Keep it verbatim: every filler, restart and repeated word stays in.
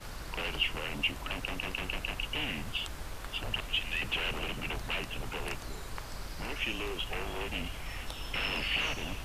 greatest range of experience. Sometimes you need to add a little bit of weight to the belly. Or if you lose already belly flooding,